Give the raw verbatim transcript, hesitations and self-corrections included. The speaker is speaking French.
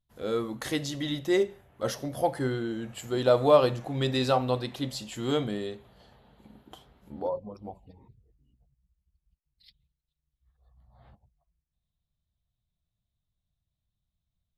Euh, crédibilité, bah, je comprends que tu veuilles l'avoir et du coup mets des armes dans des clips si tu veux, mais bon, moi je m'en fous.